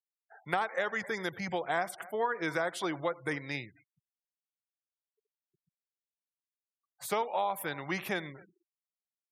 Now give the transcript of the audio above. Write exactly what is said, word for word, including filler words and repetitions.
Not everything that people ask for is actually what they need. So often we can